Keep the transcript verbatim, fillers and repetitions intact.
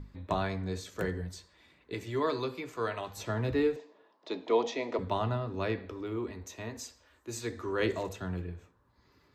buying this fragrance. If you are looking for an alternative to Dolce and Gabbana Light Blue Intense, this is a great alternative.